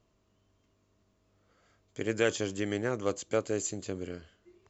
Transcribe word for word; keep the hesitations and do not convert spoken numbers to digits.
передача жди меня двадцать пятое сентября